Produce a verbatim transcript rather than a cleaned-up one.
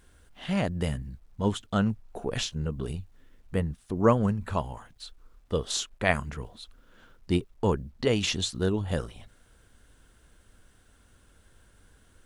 had then most unquestionably been throwing cards. The scoundrels! The audacious little hellion!